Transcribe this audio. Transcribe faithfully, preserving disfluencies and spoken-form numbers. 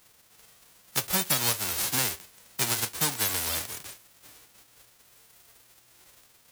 But Python wasn't a snake. It was a programming language.